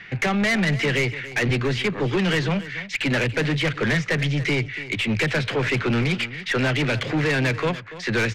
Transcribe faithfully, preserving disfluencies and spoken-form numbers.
quand même intérêt à négocier pour une raison, c'est qu'ils n'arrêtent pas de dire que l'instabilité est une catastrophe économique. Si on arrive à trouver un accord, c'est de la